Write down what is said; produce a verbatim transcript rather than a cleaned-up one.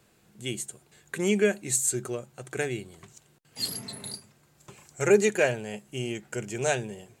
Действо. Книга из цикла Откровения. Радикальное и кардинальное